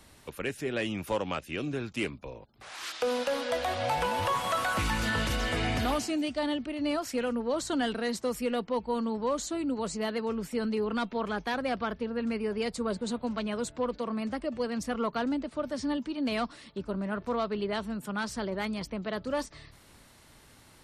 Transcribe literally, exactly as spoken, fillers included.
Ofrece la información del tiempo. Nos indica en el Pirineo cielo nuboso, en el resto cielo poco nuboso y nubosidad de evolución diurna por la tarde. A partir del mediodía, chubascos acompañados por tormenta que pueden ser localmente fuertes en el Pirineo y con menor probabilidad en zonas aledañas. Temperaturas